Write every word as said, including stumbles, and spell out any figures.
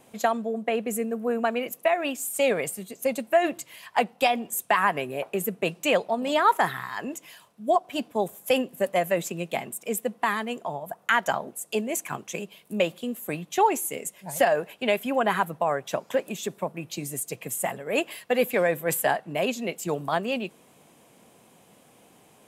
unborn babies in the womb. I mean, it's very serious. So to, so to vote against banning it is a big deal. On the other hand, what people think that they're voting against is the banning of adults in this country making free choices. Right. So, you know, if you want to have a bar of chocolate, you should probably choose a stick of celery. But if you're over a certain age and it's your money and you